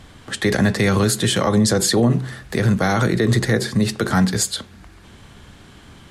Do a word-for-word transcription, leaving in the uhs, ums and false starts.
besteht eine terroristische Organisation, deren wahre Identität nicht bekannt ist.